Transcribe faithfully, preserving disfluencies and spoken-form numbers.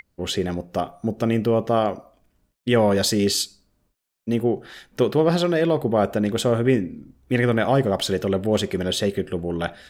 siinä, mutta, mutta niin tuota, joo, ja siis niin kuin, tuo, tuo on vähän sellainen elokuva, että niin kuin se on hyvin mielenkiintoinen aikakapseli tuolle vuosikymmenelle seitsemänkymmentäluvulle,